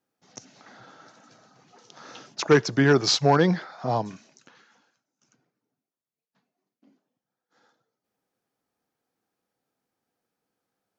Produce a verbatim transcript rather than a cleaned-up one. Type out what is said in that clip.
It's great to be here this morning. Um,